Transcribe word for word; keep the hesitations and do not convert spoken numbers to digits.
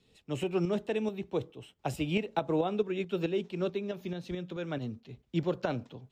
nosotros no estaremos dispuestos a seguir aprobando proyectos de ley que no tengan financiamiento permanente. Y por tanto,